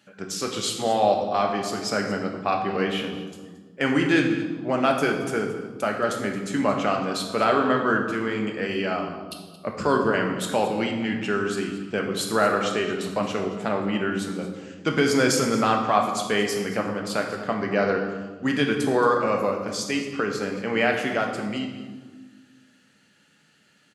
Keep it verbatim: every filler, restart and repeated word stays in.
That's such a small, obviously, segment of the population. And we did, well, not to, to digress maybe too much on this, but I remember doing a, um, a program. It was called Lead New Jersey that was throughout our state. It was a bunch of kind of leaders in the, the business and the nonprofit space and the government sector come together. We did a tour of a, a state prison, and we actually got to meet